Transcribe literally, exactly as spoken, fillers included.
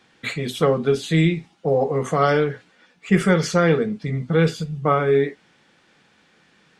He saw the sea or a fire. He fell silent, impressed by